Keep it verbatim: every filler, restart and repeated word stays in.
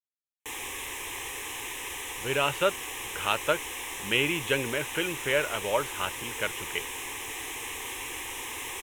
وراثت، گھاتک، میری جنگ میں فلم فیئر ایوارڈز حاصل کر چکے